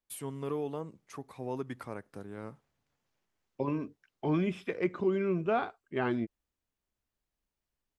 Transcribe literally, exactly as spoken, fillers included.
Misyonları olan çok havalı bir karakter ya. Onun, onun işte ek oyununda yani